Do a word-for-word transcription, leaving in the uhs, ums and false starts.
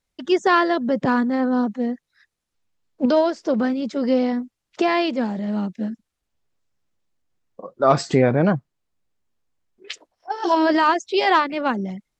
इक्कीस साल अब बिताना है वहां पे। दोस्त तो बन ही चुके हैं, क्या ही जा रहा है वहां पे। लास्ट ईयर है ना? लास्ट ईयर आने वाला है।